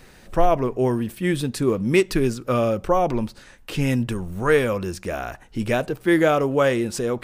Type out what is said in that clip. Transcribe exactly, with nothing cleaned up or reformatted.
problem or refusing to admit to his uh, problems can derail this guy. He got to figure out a way and say, okay,